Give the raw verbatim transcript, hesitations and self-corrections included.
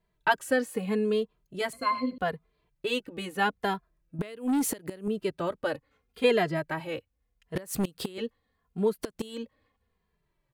اکثر صحن میں یا ساحل پر ایک بے ضابطہ بیرونی سرگرمی کے طور پر کھیلا جاتا ہے، رسمی کھیل مستطیل